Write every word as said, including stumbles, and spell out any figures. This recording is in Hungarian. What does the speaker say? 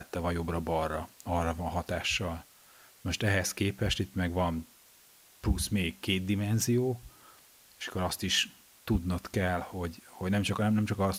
vagy jobbra-balra, arra van hatással. Most ehhez képest itt meg van plusz még két dimenzió, és akkor azt is tudnod kell, hogy, hogy nem csak, nem csak az